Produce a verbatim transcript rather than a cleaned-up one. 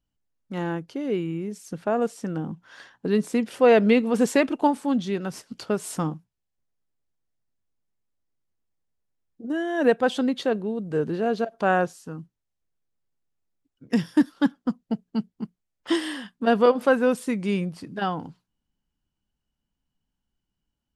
Ah, que isso, fala assim não. A gente sempre foi amigo, você sempre confundia na situação. Nada, é apaixonite aguda, já já passa. Mas vamos fazer o seguinte, não.